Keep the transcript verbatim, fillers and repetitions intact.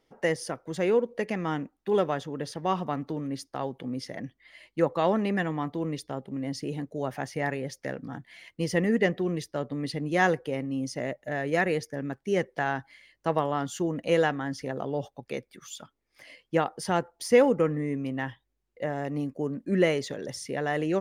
kun sä joudut tekemään tulevaisuudessa vahvan tunnistautumisen, joka on nimenomaan tunnistautuminen siihen Q F S-järjestelmään, niin sen yhden tunnistautumisen jälkeen niin se järjestelmä tietää tavallaan sun elämän siellä lohkoketjussa. Ja sä oot pseudonyyminä niin kuin yleisölle siellä. Eli jos